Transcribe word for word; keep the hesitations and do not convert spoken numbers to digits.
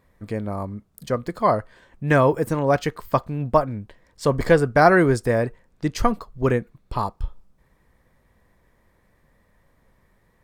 can um, jump the car. No, it's an electric fucking button. So because the battery was dead, the trunk wouldn't pop.